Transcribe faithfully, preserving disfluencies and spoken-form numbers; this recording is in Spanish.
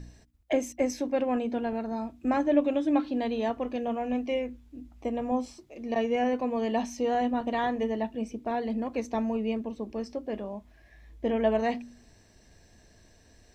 Es, es súper bonito, la verdad. Más de lo que uno se imaginaría, porque normalmente tenemos la idea de como de las ciudades más grandes, de las principales, ¿no? Que están muy bien, por supuesto, pero, pero la verdad es